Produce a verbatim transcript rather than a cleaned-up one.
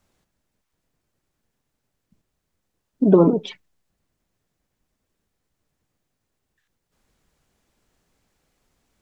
दोनों च-